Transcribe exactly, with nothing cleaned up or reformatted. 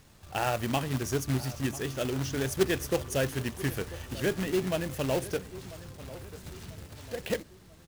Ah, wie mache ich denn das jetzt? Muss ich die jetzt echt alle umstellen? Es wird jetzt doch Zeit für die Pfiffe. Ich werde mir irgendwann im Verlauf der... der Camp